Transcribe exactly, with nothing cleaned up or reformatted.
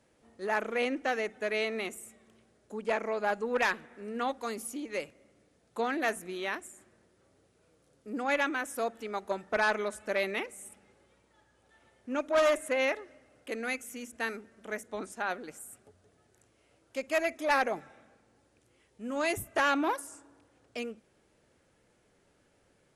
La renta de trenes cuya rodadura no coincide con las vías, ¿no era más óptimo comprar los trenes? No puede ser que no existan responsables. Que quede claro, no estamos en